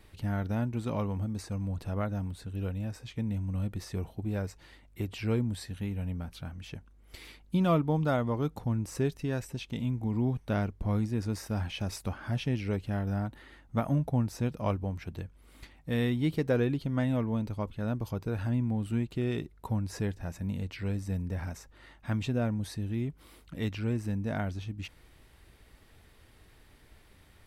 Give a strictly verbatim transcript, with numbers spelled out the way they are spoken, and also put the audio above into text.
کردن جزو آلبوم‌های بسیار معتبر در موسیقی ایرانی هستش که نمونه‌های بسیار خوبی از اجرای موسیقی ایرانی مطرح میشه. این آلبوم در واقع کنسرتی هستش که این گروه در پاییز هزار و سیصد و شصت و هشت اجرا کردن و اون کنسرت آلبوم شده. یکی دلایلی که من این آلبوم انتخاب کردم به خاطر همین موضوعی که کنسرت هست، یعنی اجرای زنده هست. همیشه در موسیقی اجرای زنده ارزش بیشتر